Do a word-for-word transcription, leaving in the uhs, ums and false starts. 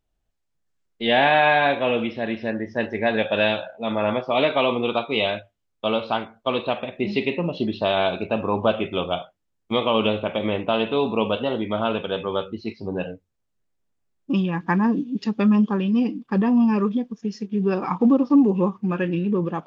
Ya, kalau bisa resign-resign sih kan daripada lama-lama. Soalnya kalau menurut aku ya, kalau sang- kalau capek fisik itu masih bisa kita berobat gitu loh, Kak. Cuma kalau udah capek mental itu berobatnya lebih mahal daripada berobat fisik sebenarnya. Iya, karena capek mental ini kadang ngaruhnya ke fisik juga. Aku baru sembuh loh kemarin ini beberapa